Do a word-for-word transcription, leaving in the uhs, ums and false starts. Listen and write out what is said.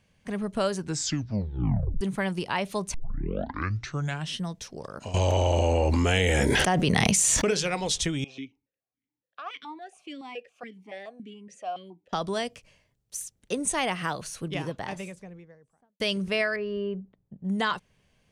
Gonna propose at the Super Bowl in front of the Eiffel Tower International Tour. Oh, man. That'd be nice. But is it almost too easy? I almost feel like for them being so public, inside a house would yeah, be the best. I think it's going to be very private. Thing very not